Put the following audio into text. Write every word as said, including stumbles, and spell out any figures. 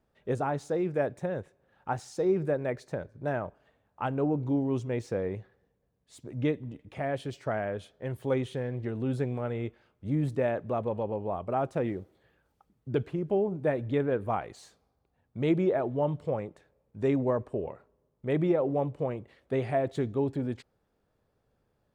is I save that tenth. I save that next tenth. Now, I know what gurus may say. Get cash is trash, inflation, you're losing money, use debt, blah, blah, blah, blah, blah. But I'll tell you, the people that give advice, maybe at one point they were poor. Maybe at one point they had to go through the